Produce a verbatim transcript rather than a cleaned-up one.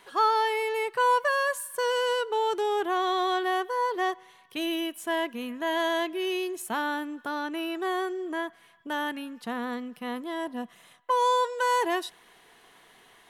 Hajlik a vessző modor a levele, két szegény legény szántani menne, de nincsen kenyere, van veres